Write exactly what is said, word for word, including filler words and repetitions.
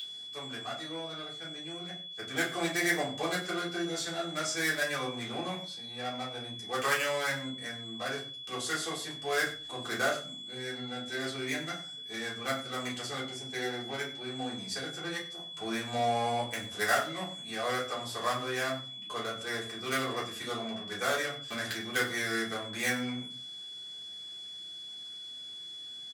emblemático de la región de Ñuble. El primer comité que compone este proyecto habitacional nace en el año dos mil uno, se llevan más de veinticuatro años en, en varios procesos sin poder concretar eh, la entrega de su vivienda. Eh, durante la administración del presidente Gabriel Boric pudimos iniciar este proyecto, pudimos entregarlo y ahora estamos cerrando ya con la entrega de escritura que lo ratifica como propietario, una escritura que también